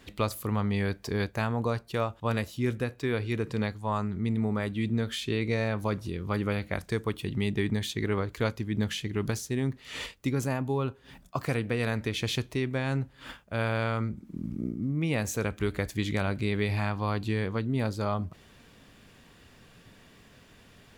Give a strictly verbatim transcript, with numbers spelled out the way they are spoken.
egy platform, ami őt, őt támogatja, van egy hirdető, a hirdetőnek van minimum egy ügynöksége, vagy, vagy, vagy akár több, hogyha egy média ügynökségről, vagy kreatív ügynökségről beszélünk. Itt igazából akár egy bejelentés esetében uh, milyen szereplőket vizsgál a gé vé há, vagy, vagy mi az a